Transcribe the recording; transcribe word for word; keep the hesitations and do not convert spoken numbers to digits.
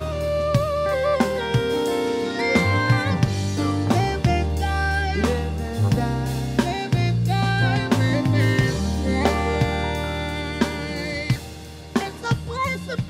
It's a place of